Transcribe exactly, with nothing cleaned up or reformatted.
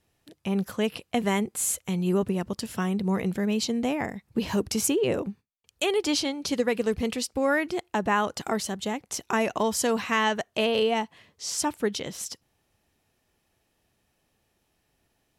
and click events, and you will be able to find more information there. We hope to see you. In addition to the regular Pinterest board about our subject, I also have a suffragist